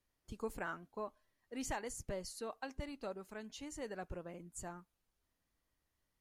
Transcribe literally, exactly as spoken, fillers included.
Tycho Franco risale spesso al territorio francese della Provenza.